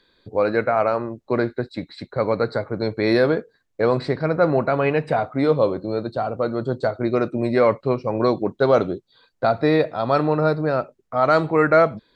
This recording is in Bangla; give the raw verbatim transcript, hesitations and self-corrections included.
কলেজে একটা আরাম করে একটা শিক- শিক্ষকতার চাকরি তুমি পেয়ে যাবে, এবং সেখানে তার মোটা মাইনের চাকরিও হবে। তুমি হয়তো চার পাঁচ বছর চাকরি করে তুমি যে অর্থ সংগ্রহ করতে পারবে, তাতে আমার মনে হয় তুমি আ- আরাম করে এটা